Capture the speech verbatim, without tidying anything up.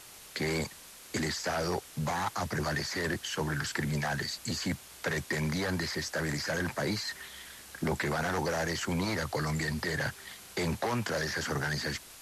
que el Estado va a prevalecer sobre los criminales, y si pretendían desestabilizar el país, lo que van a lograr es unir a Colombia entera en contra de esas organizaciones.